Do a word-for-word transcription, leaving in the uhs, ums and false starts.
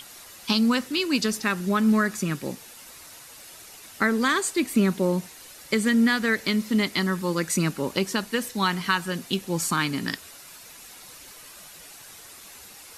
Hang with me, we just have one more example. Our last example is another infinite interval example, except this one has an equal sign in it.